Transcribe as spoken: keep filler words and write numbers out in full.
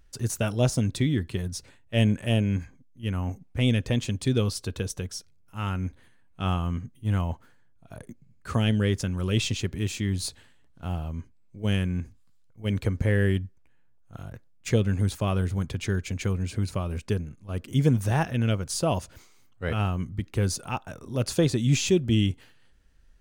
It's that lesson to your kids and, and, you know, paying attention to those statistics on, um, you know, uh, crime rates and relationship issues, um, when, when compared, uh, children whose fathers went to church and children whose fathers didn't. Like even that in and of itself, right? Um, because I, let's face it, you should be,